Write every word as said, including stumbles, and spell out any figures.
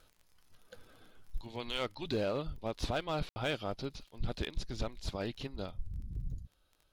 Gouverneur Goodell war zweimal verheiratet und hatte insgesamt zwei Kinder.